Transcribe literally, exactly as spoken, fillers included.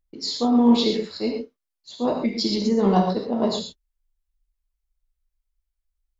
soit mangé frais, soit utilisé dans la préparation.